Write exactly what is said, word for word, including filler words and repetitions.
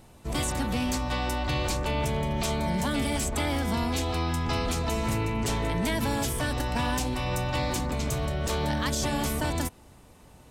This could be the longest day of all. I never felt the pride, but I sure felt the